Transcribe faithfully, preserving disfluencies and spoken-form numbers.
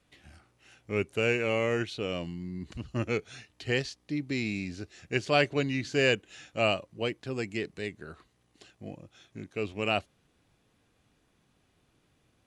But they are some testy bees. It's like when you said, uh, wait till they get bigger. Because when I